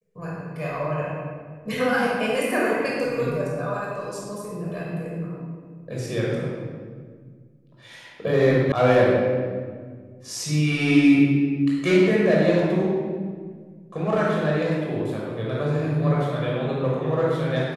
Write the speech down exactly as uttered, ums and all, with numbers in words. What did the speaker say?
Bueno, que ahora. En este respecto creo que hasta ahora todos somos ignorantes, ¿no? Es cierto. Eh, a ver, si, ¿qué intentarías tú? ¿Cómo reaccionarías tú? O sea, porque una cosa es cómo reaccionaría el mundo, pero ¿cómo reaccionarías